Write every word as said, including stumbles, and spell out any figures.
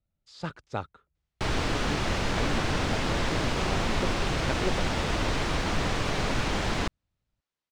سخ ژکھ۔